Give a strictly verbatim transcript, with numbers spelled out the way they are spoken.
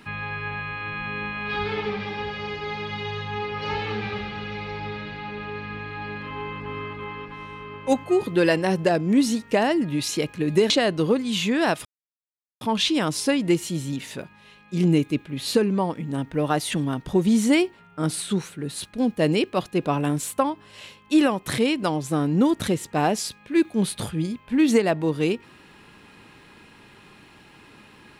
Au cours de la nada musicale du siècle dernier, l'irshad religieux a franchi un seuil décisif. Il n'était plus seulement une imploration improvisée, un souffle spontané porté par l'instant, il entrait dans un autre espace plus construit, plus élaboré,